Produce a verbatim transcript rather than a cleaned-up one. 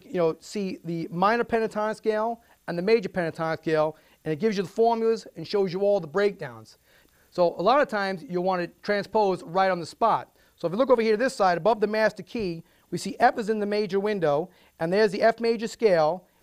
you know, see the minor pentatonic scale and the major pentatonic scale, and it gives you the formulas and shows you all the breakdowns. So a lot of times you'll want to transpose right on the spot. So if you look over here to this side, above the master key, we see F is in the major window, and there's the F major scale,